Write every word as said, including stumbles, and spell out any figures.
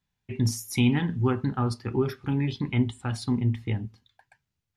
Die gewählten Szenen wurden aus der ursprünglichen Endfassung entfernt.